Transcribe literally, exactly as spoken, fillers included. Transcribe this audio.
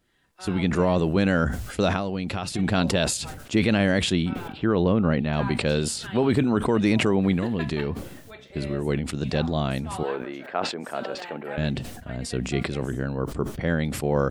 so we can draw the winner for the Halloween costume contest. Jake and I are actually here alone right now because, well, we couldn't record the intro when we normally do because we were waiting for the deadline for the costume contest to come to an end. Uh, so Jake is over here and we're preparing for